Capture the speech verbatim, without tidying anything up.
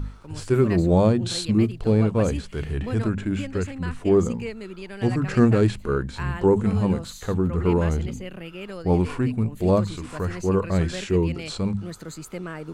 instead of the wide, smooth plain of ice that had hitherto stretched before them. Overturned icebergs and broken hummocks covered the horizon, while the frequent blocks of freshwater ice showed that some